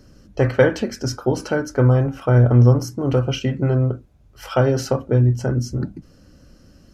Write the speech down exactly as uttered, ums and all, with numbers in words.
Der Quelltext ist großteils gemeinfrei, ansonsten unter verschiedenen Freie Software Lizenzen.